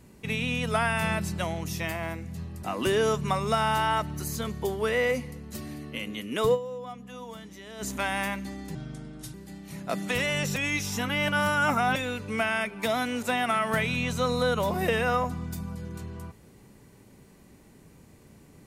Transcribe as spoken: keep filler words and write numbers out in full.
City lights don't shine. I live my life the simple way, and you know I'm doing just fine. I fish fishing in a shoot my guns and I raise a little hell.